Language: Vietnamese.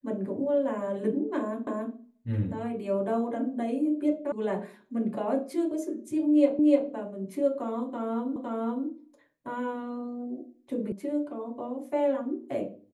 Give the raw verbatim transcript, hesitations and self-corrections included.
Mình cũng là lính mà, mà. Ừm. Rồi, điều đâu đánh đấy, biết đâu là mình có chưa có sự chiêm nghiệm nghiệm và mình chưa có có có, ờ, chuẩn bị chưa có có fair lắm để